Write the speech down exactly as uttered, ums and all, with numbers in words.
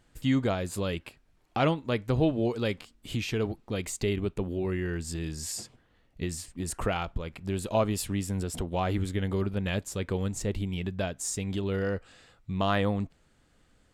few guys, like, I don't, like, the whole war, like, he should have, like, stayed with the Warriors is, is, is crap. Like, there's obvious reasons as to why he was going to go to the Nets. Like Owen said, he needed that singular, my own